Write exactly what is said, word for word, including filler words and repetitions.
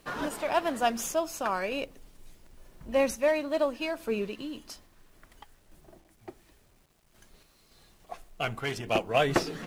Mister Evans, I'm so sorry. There's very little here for you to eat. I'm crazy about rice.